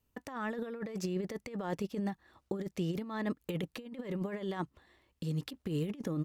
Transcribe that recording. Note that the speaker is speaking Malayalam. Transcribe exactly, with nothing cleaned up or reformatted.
ആളുകളുടെ ജീവിതത്തെ ബാധിക്കുന്ന ഒരു തീരുമാനം എടുക്കേണ്ടി വരുമ്പോഴെല്ലാം എനിക്ക് പേടി തോന്നും.